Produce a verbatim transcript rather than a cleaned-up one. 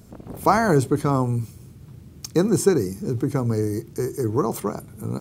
Fire has become, in the city, has become a, a, a real threat.